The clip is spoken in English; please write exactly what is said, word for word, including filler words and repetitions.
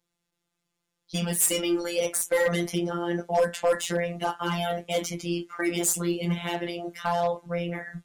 He was seemingly experimenting on or torturing the Ion entity previously inhabiting Kyle Rayner.